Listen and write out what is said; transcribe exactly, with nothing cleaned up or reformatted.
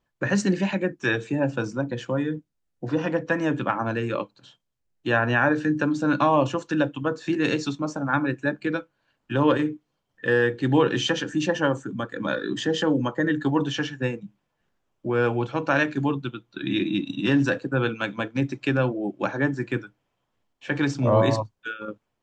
بحس ان في حاجات فيها فزلكه شويه، وفي حاجات تانية بتبقى عمليه اكتر. يعني عارف انت مثلا اه شفت اللابتوبات في ايسوس مثلا عملت لاب كده، اللي هو ايه، آه كيبورد الشاشه في شاشه في مك... م- شاشه ومكان الكيبورد شاشه تاني، و... وتحط عليها كيبورد بت... ي- ي- يلزق كده بالمagnetic كده و... وحاجات زي كده. مش فاكر اسمه اه. ايسوس.